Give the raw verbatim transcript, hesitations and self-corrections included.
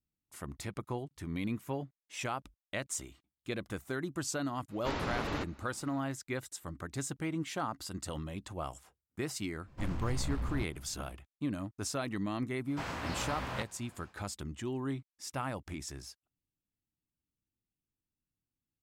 From typical to meaningful, shop Etsy. Get up to thirty percent off well-crafted and personalized gifts from participating shops until May twelfth. This year, embrace your creative side. You know, the side your mom gave you. And shop Etsy for custom jewelry, style pieces,